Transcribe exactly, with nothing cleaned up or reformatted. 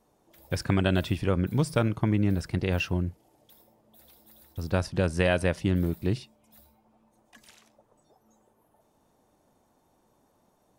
Das kann man dann natürlich wieder mit Mustern kombinieren, das kennt ihr ja schon. Also da ist wieder sehr, sehr viel möglich.